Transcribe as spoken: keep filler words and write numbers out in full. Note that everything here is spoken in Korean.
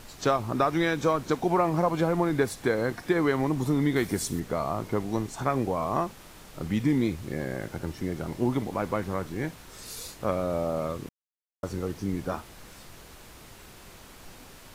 자, 나중에 저, 저 꼬부랑 할아버지 할머니 됐을 때 그때의 외모는 무슨 의미가 있겠습니까? 결국은 사랑과 믿음이 예, 가장 중요하지 않나. 오, 이게 뭐 말, 말 잘하지. 어, 생각이 듭니다.